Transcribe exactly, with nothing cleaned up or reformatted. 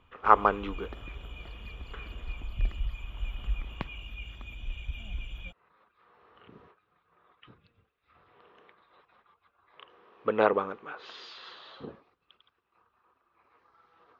aman juga. Benar banget, Mas.